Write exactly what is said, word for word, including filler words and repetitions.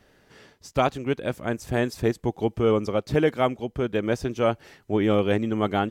Starting Grid F eins Fans Facebook-Gruppe, unserer Telegram-Gruppe, der Messenger, wo ihr eure Handynummer gar nicht